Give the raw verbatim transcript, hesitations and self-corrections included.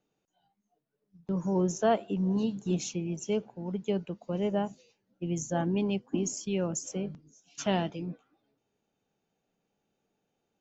duhuza imyigishirize ku buryo dukorera ibizamini ku isi yose icyarimwe